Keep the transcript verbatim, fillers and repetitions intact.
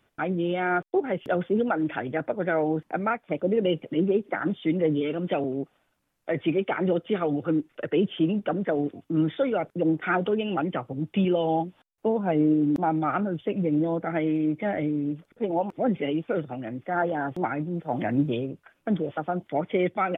買嘢啊，都係有少少問題嘅。不過就 market 嗰啲你你自己揀選嘅嘢，咁就誒自己揀咗之後去俾錢，咁就唔需要話用太多英文就好啲咯。都係慢慢去適應咯。但係即係譬如我嗰陣時係需要唐人街啊買啲唐人嘢，跟住搭翻火車翻嚟